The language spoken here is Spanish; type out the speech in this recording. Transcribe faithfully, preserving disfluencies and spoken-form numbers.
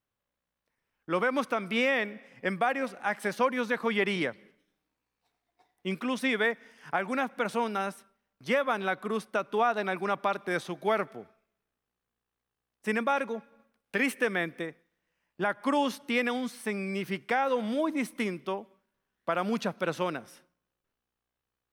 Lo vemos también en varios accesorios de joyería. Inclusive, algunas personas llevan la cruz tatuada en alguna parte de su cuerpo. Sin embargo, tristemente, la cruz tiene un significado muy distinto para muchas personas.